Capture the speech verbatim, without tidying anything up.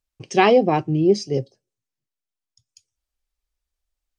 Op trije waarden ien sliept.